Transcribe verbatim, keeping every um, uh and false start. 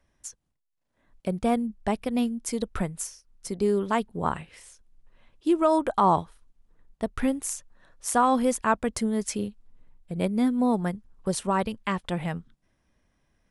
and then beckoning to the prince to do likewise. He rode off. The prince saw his opportunity, and in a moment was riding after him.